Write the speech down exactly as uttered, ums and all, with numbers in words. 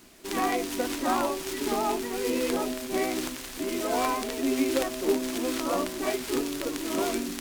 Näissä kaunis on